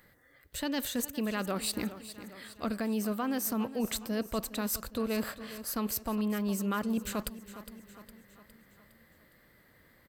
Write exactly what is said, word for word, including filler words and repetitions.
Przede wszystkim radośnie. Organizowane są uczty, podczas których są wspominani zmarli przodkowie.